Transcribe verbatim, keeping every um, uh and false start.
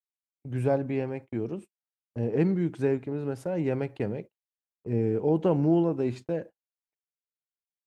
Güzel bir yemek yiyoruz. Eee, en büyük zevkimiz mesela yemek yemek. Eee, o da Muğla'da işte